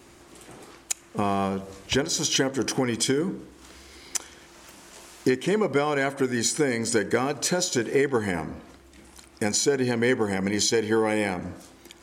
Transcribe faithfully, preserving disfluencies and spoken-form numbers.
Uh, Genesis chapter twenty-two. It came about after these things that God tested Abraham and said to him, Abraham, and he said, Here I am.